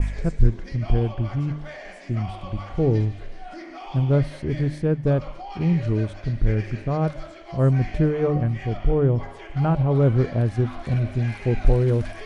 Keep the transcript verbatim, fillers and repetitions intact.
tepid compared to heat, seems to be cold, and thus it is said that angels, compared to God, are material and corporeal, not however as if anything corporeal